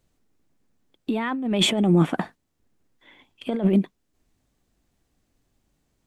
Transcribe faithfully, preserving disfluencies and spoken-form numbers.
يا عم ماشي، وانا موافقة. يلا بينا.